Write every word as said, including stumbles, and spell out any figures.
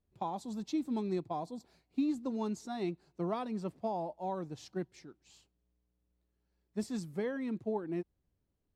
apostles, the chief among the apostles, he's the one saying the writings of Paul are the Scriptures. This is very important.